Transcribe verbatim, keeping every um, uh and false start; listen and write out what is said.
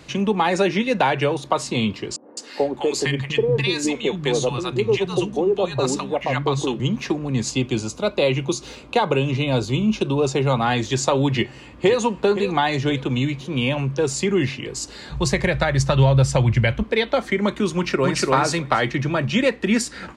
garantindo mais agilidade aos pacientes. Com cerca de treze mil pessoas atendidas, o comboio da saúde já passou vinte e um municípios estratégicos que abrangem as vinte e duas regionais de saúde, resultando em mais de oito mil e quinhentas cirurgias. O secretário estadual da Saúde, Beto Preto, afirma que os mutirões fazem parte de uma diretriz